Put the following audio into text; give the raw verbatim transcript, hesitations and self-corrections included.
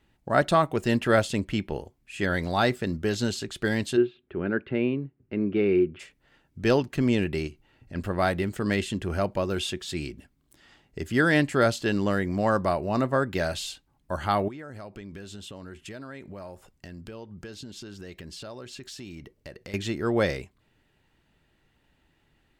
where I talk with interesting people, sharing life and business experiences to entertain, engage, build community, and provide information to help others succeed. If you're interested in learning more about one of our guests or how we are helping business owners generate wealth and build businesses they can sell or succeed at Exit Your Way,